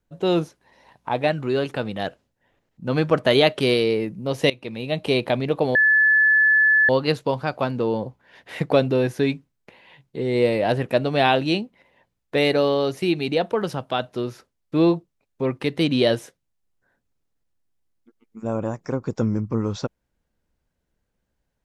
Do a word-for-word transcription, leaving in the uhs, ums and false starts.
zapatos hagan ruido al caminar. No me importaría que, no sé, que me digan que camino como Bob Esponja cuando, cuando estoy eh, acercándome a alguien, pero sí, me iría por los zapatos. ¿Tú por qué te irías? La verdad creo que también por los